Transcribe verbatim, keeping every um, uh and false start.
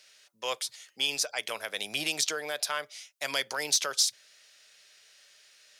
books means I don't have any meetings during that time, and my brain starts